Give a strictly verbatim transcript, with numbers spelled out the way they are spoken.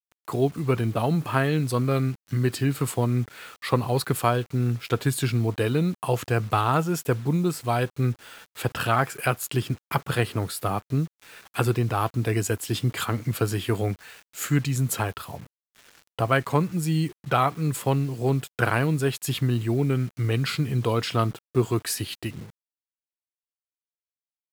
grob über den Daumen peilen, sondern mit Hilfe von schon ausgefeilten statistischen Modellen auf der Basis der bundesweiten vertragsärztlichen Abrechnungsdaten, also den Daten der gesetzlichen Krankenversicherung für diesen Zeitraum. Dabei konnten sie Daten von rund dreiundsechzig Millionen Menschen in Deutschland berücksichtigen.